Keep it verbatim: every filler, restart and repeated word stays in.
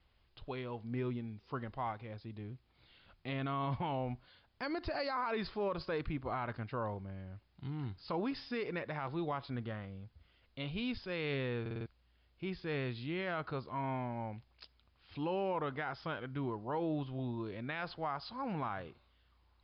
twelve million friggin' podcasts he do. And um, I'm gonna tell y'all how these Florida State people are out of control, man. Mm. So we sitting at the house, we watching the game, and he says, he says, yeah, cause um, Florida got something to do with Rosewood, and that's why. So I'm like,